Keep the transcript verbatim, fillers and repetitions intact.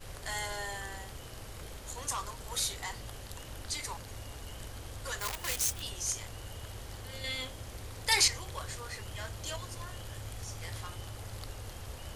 呃，红枣能补血，这种可能会细一些。嗯，但是如果说是比较刁钻的那些方法，